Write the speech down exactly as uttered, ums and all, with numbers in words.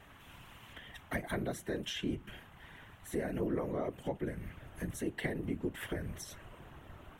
I understand sheep. They are no longer a problem, and they can be good friends.